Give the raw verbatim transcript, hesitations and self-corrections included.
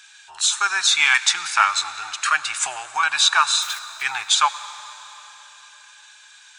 For this year two thousand twenty-four were discussed in its op